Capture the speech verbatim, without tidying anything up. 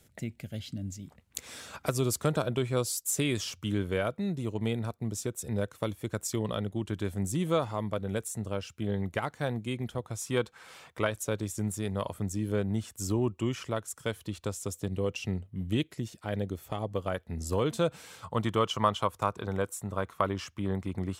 rechnen Sie? Also das könnte ein durchaus zähes Spiel werden. Die Rumänen hatten bis jetzt in der Qualifikation eine gute Defensive, haben bei den letzten drei Spielen gar kein Gegentor kassiert. Gleichzeitig sind sie in der Offensive nicht so durchschlagskräftig, dass das den Deutschen wirklich eine Gefahr bereiten sollte. Und die deutsche Mannschaft hat in den letzten drei Quali-Spielen gegen